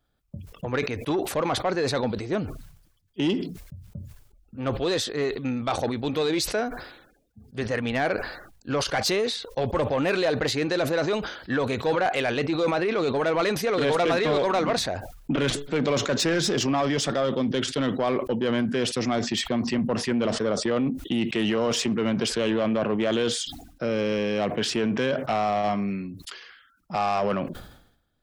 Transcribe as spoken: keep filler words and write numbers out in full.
Hombre, que tú formas parte de esa competición. ¿Y? No puedes, eh, bajo mi punto de vista, determinar los cachés o proponerle al presidente de la Federación lo que cobra el Atlético de Madrid, lo que cobra el Valencia, lo que respecto, cobra el Madrid, lo que cobra el Barça. Respecto a los cachés, es un audio sacado de contexto en el cual, obviamente, esto es una decisión cien por ciento de la Federación y que yo simplemente estoy ayudando a Rubiales, eh, al presidente, a, a bueno...